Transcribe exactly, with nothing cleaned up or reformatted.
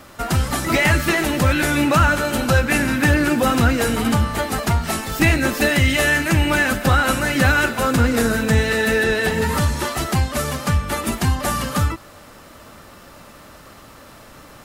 Gelsin gülüm bağında bülbül banayın, seni söyleyenim vefalı yar banayın.